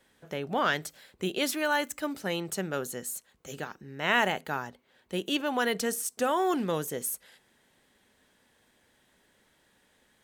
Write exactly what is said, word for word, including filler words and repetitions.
they want, the Israelites complained to Moses. They got mad at God. They even wanted to stone Moses.